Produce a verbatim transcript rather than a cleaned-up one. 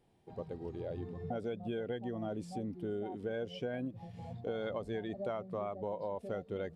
kategóriáiban. Ez egy regionális szintű verseny, azért itt általában a feltörekvő